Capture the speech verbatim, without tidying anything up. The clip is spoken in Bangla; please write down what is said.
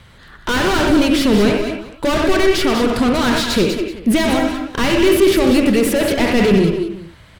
আরো আধুনিক সময়ে কর্পোরেট সমর্থনও আসছে, যেমন আইটিসি সঙ্গীত রিসার্চ একাডেমি।